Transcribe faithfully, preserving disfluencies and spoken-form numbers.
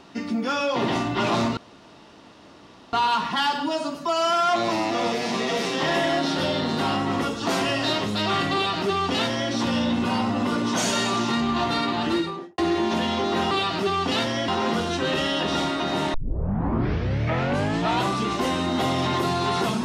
It can go. I had was a